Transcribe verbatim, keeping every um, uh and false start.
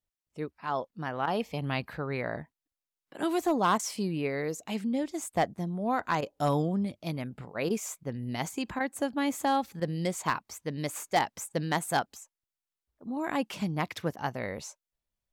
throughout my life and my career. But over the last few years, I've noticed that the more I own and embrace the messy parts of myself, the mishaps, the missteps, the mess-ups, the more I connect with others.